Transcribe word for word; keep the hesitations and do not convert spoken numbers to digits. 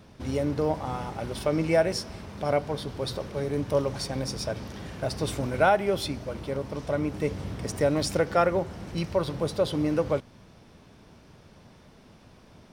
Pidiendo a, a los familiares para, por supuesto, apoyar en todo lo que sea necesario. Gastos funerarios y cualquier otro trámite que esté a nuestro cargo y, por supuesto, asumiendo cualquier